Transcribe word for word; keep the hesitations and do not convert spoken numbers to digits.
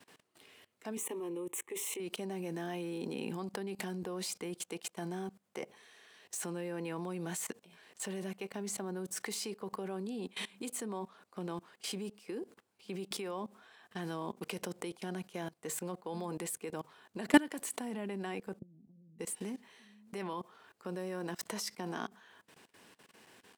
神様の美しいけなげな愛に本当に感動して生きてきたなって、そのように思います。それだけ神様の美しい心にいつもこの響く響きをあの受け取っていかなきゃってすごく思うんですけど、なかなか伝えられないことですね。でもこのような不確かな